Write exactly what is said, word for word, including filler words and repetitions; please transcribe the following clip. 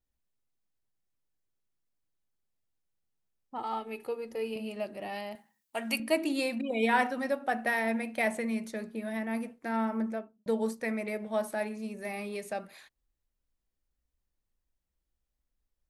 हाँ, मेरे को भी तो यही लग रहा है। और दिक्कत ये भी है यार, तुम्हें तो पता है मैं कैसे नेचर की हूँ, है ना, कितना मतलब दोस्त है मेरे, बहुत सारी चीजें हैं ये सब।